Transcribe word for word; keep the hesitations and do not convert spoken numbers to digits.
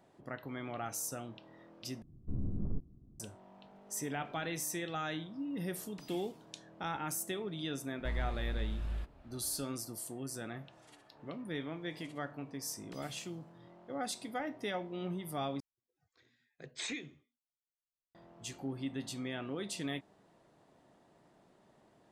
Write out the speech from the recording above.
para comemoração de se ele aparecer lá e refutou a, as teorias, né, da galera aí dos Sons do Forza, né? Vamos ver, vamos ver o que, que vai acontecer. Eu acho, eu acho que vai ter algum rival de corrida de meia-noite, né?